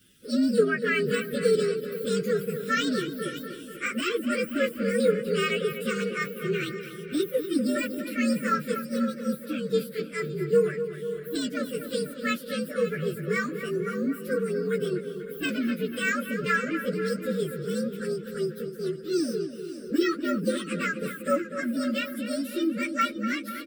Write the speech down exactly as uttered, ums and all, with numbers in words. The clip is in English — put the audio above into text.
You need to work on investigating Santos' finances. Uh, that is what a source familiar with the matter is telling us tonight. This is the U S Attorney's Office in the Eastern District of New York. Santos has faced questions over his wealth and loans totaling more than seven hundred thousand dollars that he made to his June twenty twenty-two campaign. We don't know yet about the scope of the investigation, but like much